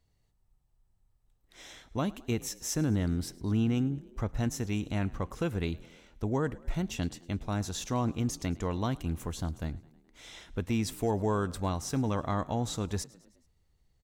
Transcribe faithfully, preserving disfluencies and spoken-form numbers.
Like its synonyms leaning, propensity, and proclivity, the word penchant implies a strong instinct or liking for something. But these four words, while similar, are also distinct.